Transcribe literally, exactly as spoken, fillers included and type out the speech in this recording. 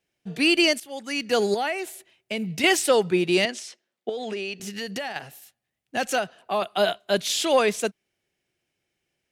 Obedience will lead to life, and disobedience will lead to death. That's a, a, a choice that